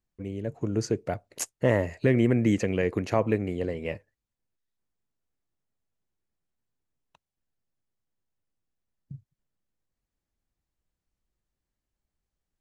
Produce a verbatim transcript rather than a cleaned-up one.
นี้แล้วคุณรู้สึกแบบแหมเรื่องนี้มันดีจังเลยคุณชอบเรื่องนี้อะไรอย่างเงี้ย